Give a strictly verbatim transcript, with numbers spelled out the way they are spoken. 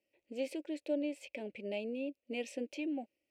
जिसु खृष्टनि सिखांफिन्नायनि नेरसोनथि महरै